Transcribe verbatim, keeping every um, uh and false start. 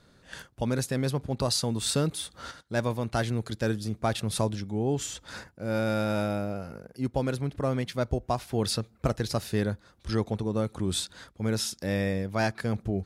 O Palmeiras tem a mesma pontuação do Santos, leva vantagem no critério de desempate no saldo de gols. Uh, e o Palmeiras muito provavelmente vai poupar força para terça-feira, pro jogo contra o Godoy Cruz. O Palmeiras é, vai a campo